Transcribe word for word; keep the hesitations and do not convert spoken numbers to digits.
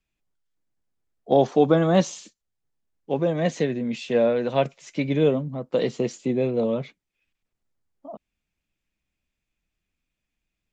Of, o benim en, o benim en sevdiğim iş ya. Hard diske giriyorum. Hatta S S D'de de var.